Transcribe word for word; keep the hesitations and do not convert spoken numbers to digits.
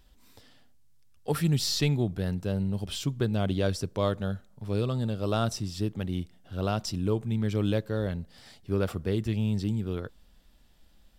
Of je nu single bent en nog op zoek bent naar de juiste partner, of al heel lang in een relatie zit, maar die relatie loopt niet meer zo lekker en je wil daar verbetering in zien, je wil er